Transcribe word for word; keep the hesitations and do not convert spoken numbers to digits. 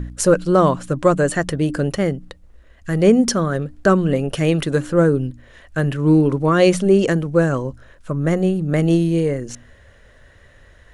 So at last the brothers had to be content, and in time Dummling came to the throne and ruled wisely and well for many, many years.